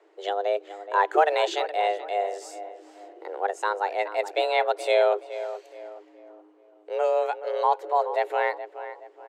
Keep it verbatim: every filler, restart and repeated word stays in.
agility, uh, coordination is, is, and what it sounds like, it, it's being able to move multiple different